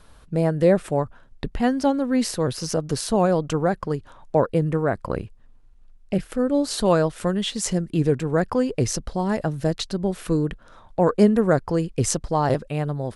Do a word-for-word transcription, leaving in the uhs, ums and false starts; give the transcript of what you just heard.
Man, therefore, depends on the resources of the soil directly or indirectly. A fertile soil furnishes him either directly a supply of vegetable food or indirectly a supply of animal